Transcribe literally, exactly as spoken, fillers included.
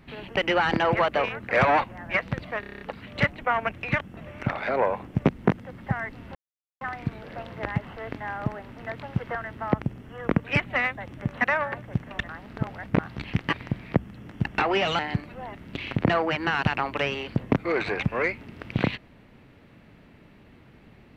So do I know what the... Hello? Yes, Miz President. Just a moment. Yep. Oh, hello. To start telling me things that I should know, and, you know, things that don't involve you. Yes, sir. Hello? Are we alone? Yes. No, we're not, I don't believe. Who is this, Marie?